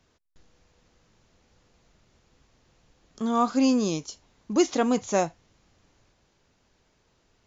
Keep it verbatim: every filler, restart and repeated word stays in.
ну охренеть быстро мыться